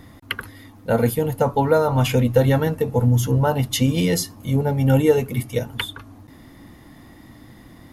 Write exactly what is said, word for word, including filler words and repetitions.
La región está poblada mayoritariamente por musulmanes chiíes y una minoría de cristianos.